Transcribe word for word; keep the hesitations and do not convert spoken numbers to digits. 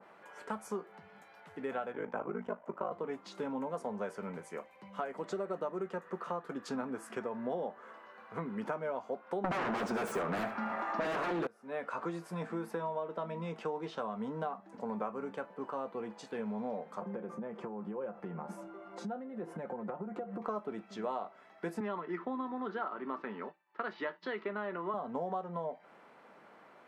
ふたつ入れられるダブルキャップカートリッジというものが存在するんですよ。はい、こちらがダブルキャップカートリッジなんですけども、うん、見た目はほとんど同じですよね。まあ、やはりですね、確実に風船を割るために競技者はみんなこのダブルキャップカートリッジというものを買ってですね、競技をやっています。ちなみにですね、このダブルキャップカートリッジは別にあの違法なものじゃありませんよ。ただしやっちゃいけないのはノーマルの